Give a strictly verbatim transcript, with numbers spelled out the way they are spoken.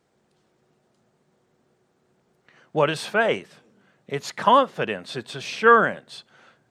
What is faith? It's confidence. It's assurance.